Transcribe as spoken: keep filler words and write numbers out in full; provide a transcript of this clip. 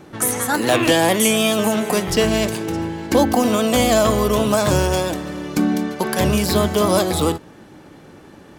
Labda aliyengumkweche ukunonea huruma ukanizodoa zote.